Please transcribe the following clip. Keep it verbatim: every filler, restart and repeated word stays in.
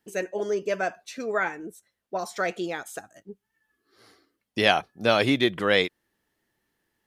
and only give up two runs while striking out seven. Yeah, no, he did great.